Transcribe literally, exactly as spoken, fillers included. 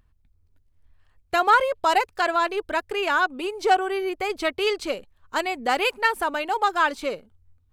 તમારી પરત કરવાની પ્રક્રિયા બિનજરૂરી રીતે જટિલ છે અને દરેકના સમયનો બગાડ છે.